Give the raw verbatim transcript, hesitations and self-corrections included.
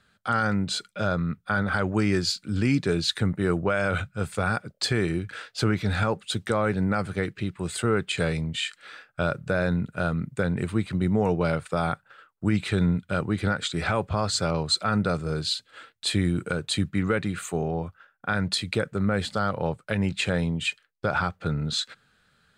and um, and how we as leaders can be aware of that too, so we can help to guide and navigate people through a change. Uh, then, um, then if we can be more aware of that, we can uh, we can actually help ourselves and others to uh, to be ready for and to get the most out of any change that happens.